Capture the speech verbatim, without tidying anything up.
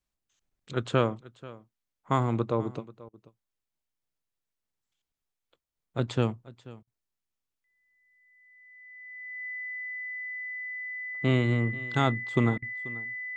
अच्छा। अच्छा। हाँ हाँ, बताओ हाँ हाँ, बताओ। बताओ बताओ। अच्छा। अच्छा। हम्म हम्म, हाँ हम्म, सुना हाँ है। सुना है।